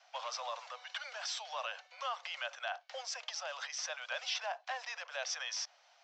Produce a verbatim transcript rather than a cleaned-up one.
Mağazalarında bütün məhsulları nağd qiymətinə on səkkiz aylıq hissəli ödənişlə əldə edə bilərsiniz.